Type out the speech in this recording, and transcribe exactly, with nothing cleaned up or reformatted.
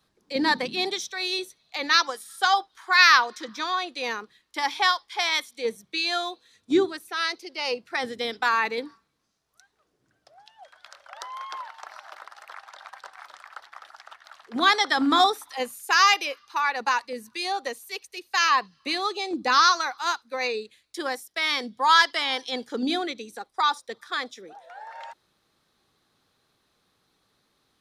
in other industries, and I was so proud to join them to help pass this bill you will sign today, President Biden. One of the most excited part about this bill, the sixty-five billion dollar upgrade to expand broadband in communities across the country.